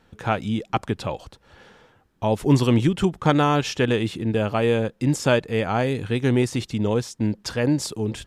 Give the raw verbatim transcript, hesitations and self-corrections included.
K I abgetaucht. Auf unserem YouTube-Kanal stelle ich in der Reihe Inside A I regelmäßig die neuesten Trends und